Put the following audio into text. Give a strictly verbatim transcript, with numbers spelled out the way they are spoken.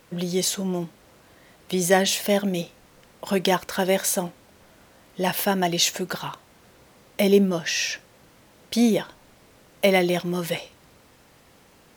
Oublié saumon, visage fermé, regard traversant. La femme a les cheveux gras. Elle est moche. Pire, elle a l'air mauvais.